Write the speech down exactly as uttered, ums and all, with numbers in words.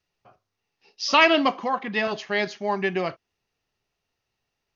Simon McCorkindale transformed into a